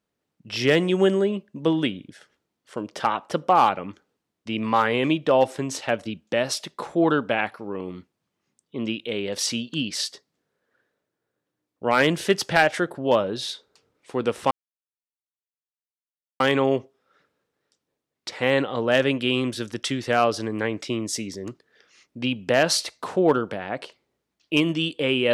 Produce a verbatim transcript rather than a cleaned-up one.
genuinely believe, from top to bottom, the Miami Dolphins have the best quarterback room in the A F C East. Ryan Fitzpatrick was, for the final ten, eleven games of the two thousand nineteen season, the best quarterback in the A F C